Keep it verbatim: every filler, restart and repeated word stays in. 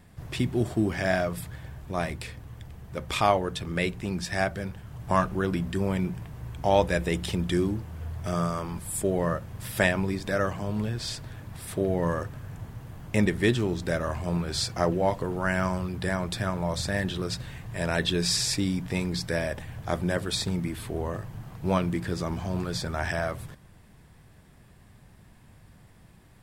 people who have, like, the power to make things happen aren't really doing all that they can do um, for families that are homeless, for individuals that are homeless. I walk around downtown Los Angeles and I just see things that I've never seen before. One, because I'm homeless and I have